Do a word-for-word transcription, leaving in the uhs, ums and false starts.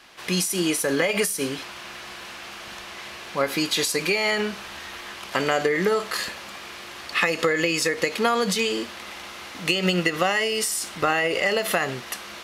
P C is a legacy. More features again. Another look. Hyper laser technology. Gaming device by Elephant.